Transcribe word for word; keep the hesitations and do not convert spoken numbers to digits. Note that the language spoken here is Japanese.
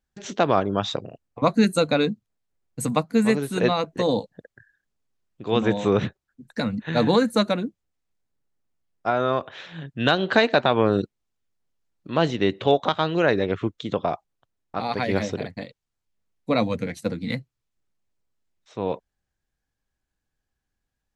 絶多分ありましたもん。爆絶わかる？そう、爆絶の後、豪絶。あ、豪絶わかる？あの、何回か多分、マジでとおかかんぐらいだけ復帰とかあった気がする。はいはいはいはい。コラボとか来た時ね。そう。